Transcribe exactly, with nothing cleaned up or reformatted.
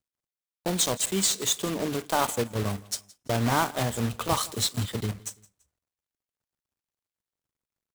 Ons advies is toen onder tafel beland, waarna er een klacht is ingediend.